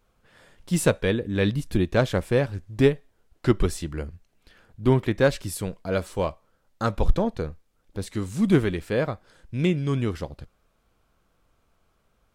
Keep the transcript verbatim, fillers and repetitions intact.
qui s'appelle la liste des tâches à faire dès que possible. Donc les tâches qui sont à la fois importantes, parce que vous devez les faire, mais non urgentes.